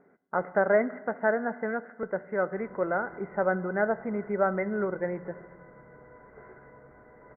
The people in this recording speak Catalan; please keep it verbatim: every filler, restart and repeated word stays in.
Els terrenys passaren a ser una explotació agrícola i s'abandonà definitivament l'organització.